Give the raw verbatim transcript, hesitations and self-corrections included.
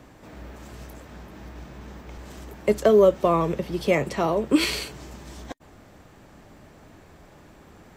It's a lip balm if you can't tell.